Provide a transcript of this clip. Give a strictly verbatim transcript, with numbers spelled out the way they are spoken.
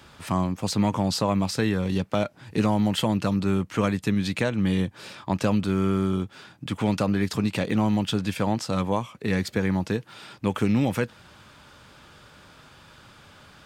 Enfin, forcément, quand on sort à Marseille, il euh, n'y a pas énormément de choix en termes de pluralité musicale, mais en termes de, du coup, en termes d'électronique, il y a énormément de choses différentes à voir et à expérimenter. Donc, euh, nous, en fait,